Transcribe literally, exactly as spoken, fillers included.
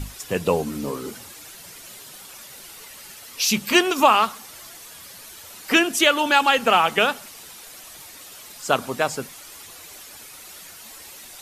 este Domnul. Și cândva, când ți-e lumea mai dragă, s-ar putea să